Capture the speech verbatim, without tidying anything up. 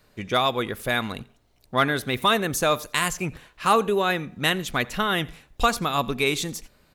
your job, or your family. Runners may find themselves asking, how do I manage my time plus my obligations